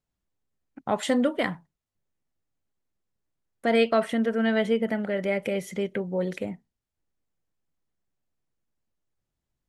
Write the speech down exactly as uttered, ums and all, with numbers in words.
Option दूं क्या? पर एक ऑप्शन तो तूने वैसे ही खत्म कर दिया, केसरी टू बोल के।